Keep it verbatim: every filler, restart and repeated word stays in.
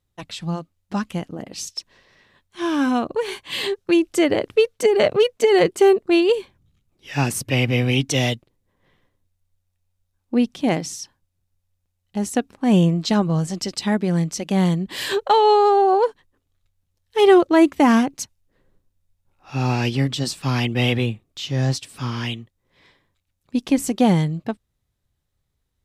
Sexual bucket list. Oh, we did it. We did it. We did it, didn't we? Yes, baby, we did. We kiss as the plane jumbles into turbulence again. Oh, I don't like that. Ah, uh, you're just fine, baby. Just fine. We kiss again, but